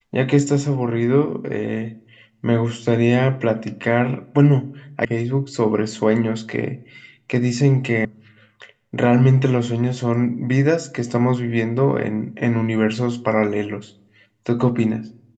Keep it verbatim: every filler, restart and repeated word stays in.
Ya que estás aburrido, eh, me gustaría platicar, bueno, a Facebook sobre sueños que, que dicen que realmente los sueños son vidas que estamos viviendo en, en universos paralelos. ¿Tú qué opinas?